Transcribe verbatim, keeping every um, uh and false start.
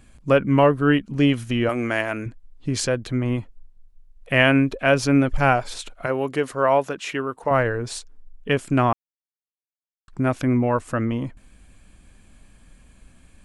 "Let Marguerite leave the young man," he said to me, "and, as in the past, I will give her all that she requires, if not, nothing more from me."